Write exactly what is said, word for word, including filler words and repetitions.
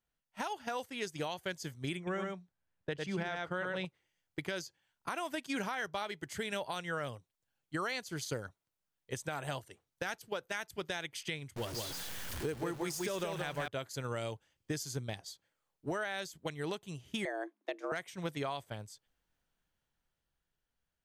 how healthy is the offensive meeting room, room that, that you, you have, have currently? currently? Because I don't think you'd hire Bobby Petrino on your own. Your answer, sir, it's not healthy. That's what that's what that exchange was. was. We're, we, we, we still, still don't, don't have, have our ducks in a row. This is a mess. Whereas when you're looking here, the direction with the offense,